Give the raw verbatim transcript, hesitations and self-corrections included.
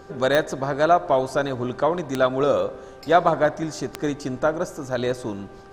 बऱ्याच भागाला पावसाने हुलकावणी दिल्यामुळे या भागातील शेतकरी चिंताग्रस्त झाले असून